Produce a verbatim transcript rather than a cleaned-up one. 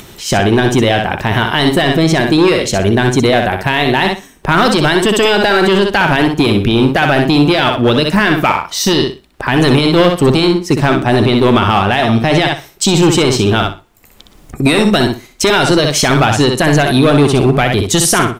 小铃铛记得要打开哈，按赞、分享、订阅，小铃铛记得要打开。来，盘后解盘最重要当然就是大盘点评、大盘定调。我的看法是盘整偏多，昨天是看盘整偏多嘛哈。来，我们看一下技术线型哈，原本姜老师的想法是站上一万六千五百点之上